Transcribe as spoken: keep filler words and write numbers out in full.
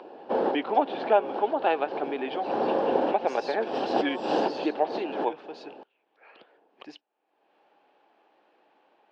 Mais comment tu scams? Comment t'arrives à scammer les gens? Moi ça m'intéresse parce que j'ai pensé une fois.